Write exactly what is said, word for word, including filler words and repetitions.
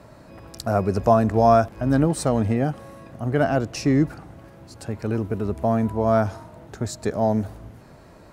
uh, with the bind wire. And then also on here, I'm going to add a tube. Let's take a little bit of the bind wire, twist it on